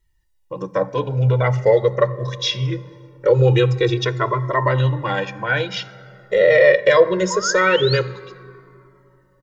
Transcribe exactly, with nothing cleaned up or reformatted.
Quando está todo mundo na folga para curtir, é o momento que a gente acaba trabalhando mais. Mas é, é algo necessário, né? Porque